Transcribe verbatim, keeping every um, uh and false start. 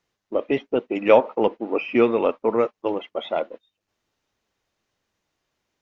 La festa té lloc a la població de la Torre de les Maçanes.